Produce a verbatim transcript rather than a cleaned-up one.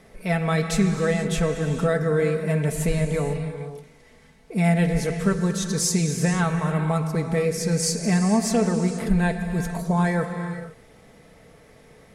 and my two grandchildren, Gregory and Nathaniel. And it is a privilege to see them on a monthly basis and also to reconnect with choir